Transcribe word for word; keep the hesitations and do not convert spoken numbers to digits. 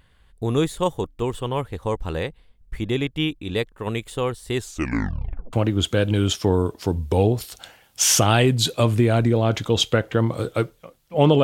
ঊনৈশ শ সত্তৰ চনৰ শেষৰ ফালে ফিডেলিটি ইলেক্ট্ৰনিকছৰ চেছ twenty was bad news for for both sides of the ideological spectrum. Uh, uh, on the